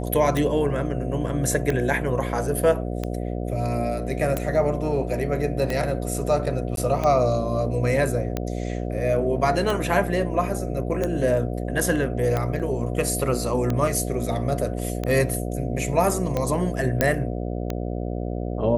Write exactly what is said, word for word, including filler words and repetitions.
المقطوعه دي، واول ما قام من النوم قام مسجل اللحن وراح عازفها. فدي كانت حاجه برضو غريبه جدا يعني، قصتها كانت بصراحه مميزه يعني. آه، وبعدين انا مش عارف ليه ملاحظ ان كل ال- الناس اللي بيعملوا اوركستراز او المايستروز عامه، آه، مش ملاحظ ان معظمهم المان. اه